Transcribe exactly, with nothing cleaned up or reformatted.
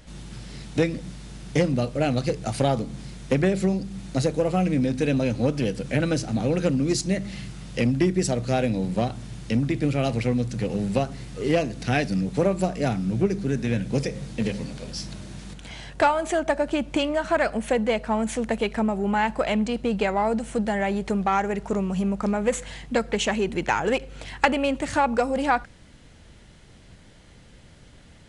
දැන් එහෙම වරන් වගේ අපරාධු එබේ ෆ්ලුන් නැසේ කොරෆාන මේ මෙතරේ මගේ හොද්ද වේත එහෙනම් මම අගුණ කරන නුවිස්නේ M D P ਸਰකාරෙන් ඔව්වා M D P මසලා පොෂල් මුත්ක ඔව්වා එයා තායතුණු කොරවා යා නුගුලි කුරේ දෙවෙන ගොතේ එබේ ෆ්ලුන් කවස් Council takaki tinghara unfedde council take kama wumako M D P gewawdu fuddan rayitum barwari kurum muhimmu kama ves Doctor Shahid Vidalwi adi me intikhab gahuri hak